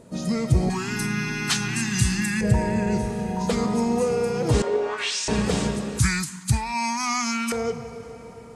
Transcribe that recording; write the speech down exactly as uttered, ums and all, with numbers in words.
Slip away, slip away.